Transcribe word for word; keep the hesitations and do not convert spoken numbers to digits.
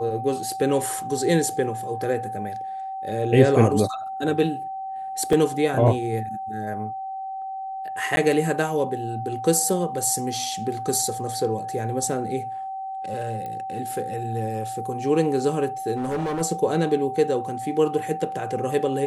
جزء سبين اوف، جزئين سبين اوف او ثلاثه كمان. آه، اللي ايه هي سبين اوف العروسه ده؟ انابل. سبين اوف دي اه. يعني آم، حاجه ليها دعوه بال- بالقصه بس مش بالقصه في نفس الوقت. يعني مثلا ايه، آه، الف... ال... في كونجورنج ظهرت ان هم مسكوا انابل وكده، وكان في برضو الحته بتاعت الراهبه اللي